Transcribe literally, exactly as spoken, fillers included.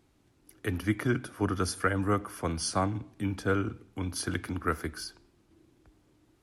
Entwickelt wurde das Framework von Sun, Intel und Silicon Graphics.